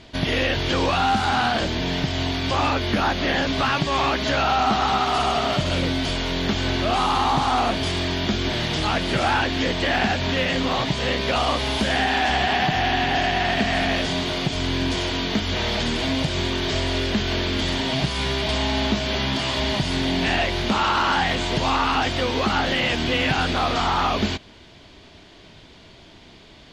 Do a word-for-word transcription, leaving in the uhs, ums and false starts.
Ritual forgotten by mortals. Oh, a tragedy demon single sin. Make my sword to leave me alone.